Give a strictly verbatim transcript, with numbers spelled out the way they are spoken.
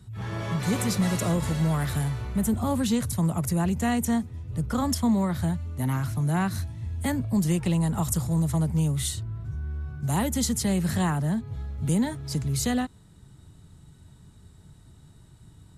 Dit is Met het oog op morgen. Met een overzicht van de actualiteiten, de krant van morgen, Den Haag vandaag en ontwikkelingen en achtergronden van het nieuws. Buiten is het zeven graden, binnen zit Lucella.